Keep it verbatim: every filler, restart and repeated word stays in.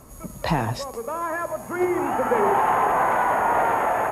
past. I have a dream today.